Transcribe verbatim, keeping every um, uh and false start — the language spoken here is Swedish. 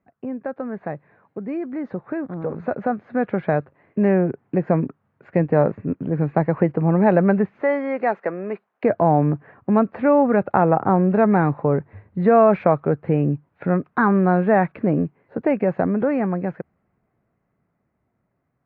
Inte att de är så här, och det blir så sjukt mm. då. Samtidigt som jag tror så här att nu liksom ska inte jag liksom snacka skit om honom heller, men det säger ganska mycket om, om man tror att alla andra människor gör saker och ting för en annan räkning, så tänker jag så här, men då är man ganska